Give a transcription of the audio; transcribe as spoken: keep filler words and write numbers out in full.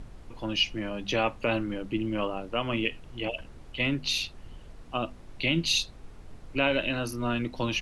konuşmuyor, cevap vermiyor, bilmiyorlardı ama ya, ya genç a- gençler en azından hani konuş